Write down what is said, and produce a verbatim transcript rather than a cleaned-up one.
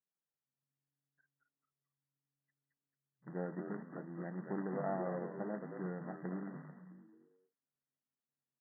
ده دي قصة دي، يعني كل بقى بلد محتاجين